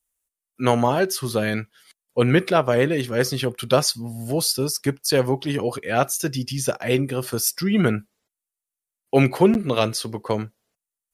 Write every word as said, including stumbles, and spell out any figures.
normal zu sein. Und mittlerweile, ich weiß nicht, ob du das wusstest, gibt's ja wirklich auch Ärzte, die diese Eingriffe streamen, um Kunden ranzubekommen.